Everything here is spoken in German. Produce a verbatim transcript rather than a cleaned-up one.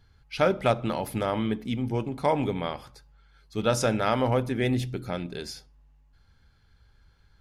Schallplattenaufnahmen mit ihm wurden kaum gemacht, so dass sein Name heute wenig bekannt ist.